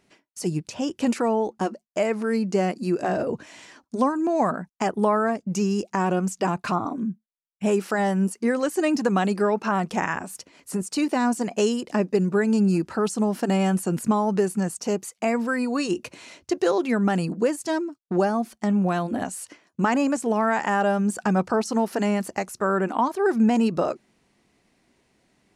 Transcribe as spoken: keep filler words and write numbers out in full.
so you take control of every debt you owe. Learn more at laura d adams dot com. Hey friends, you're listening to the Money Girl podcast. Since two thousand eight, I've been bringing you personal finance and small business tips every week to build your money wisdom, wealth, and wellness. My name is Laura Adams. I'm a personal finance expert and author of many books.